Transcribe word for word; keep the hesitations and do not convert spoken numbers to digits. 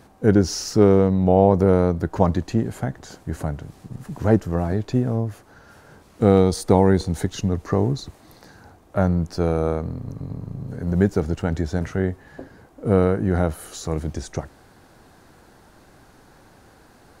It is uh, more the, the quantity effect. You find a great variety of uh, stories and fictional prose. And um, in the midst of the twentieth century, uh, you have sort of a destruct